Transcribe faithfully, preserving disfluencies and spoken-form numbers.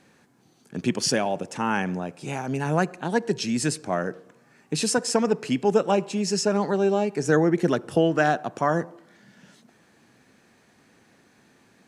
And people say all the time, like, yeah, I mean, I like I like the Jesus part. It's just like some of the people that like Jesus I don't really like. Is there a way we could like pull that apart?